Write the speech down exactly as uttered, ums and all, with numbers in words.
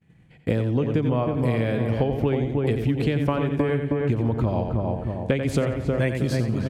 and look them up, and hopefully, if you can't find it there, give them a call. Thank you, sir. Thank you so much.